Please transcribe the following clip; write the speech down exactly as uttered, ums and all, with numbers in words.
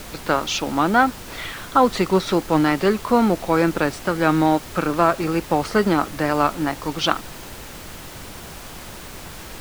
Šumana, a u ciklusu Ponedeljkom u kojem predstavljamo prva ili poslednja dela nekog žanra.